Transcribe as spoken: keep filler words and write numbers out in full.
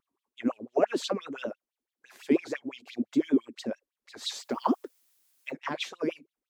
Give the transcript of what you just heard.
you know, what are some of the, the things that we can do to, to stop and actually